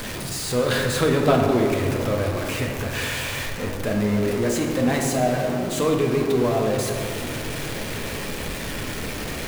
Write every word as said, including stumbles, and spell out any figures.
Se on, se on jotain huikeaa todellakin. Että, että niin, ja sitten näissä soidin rituaaleissa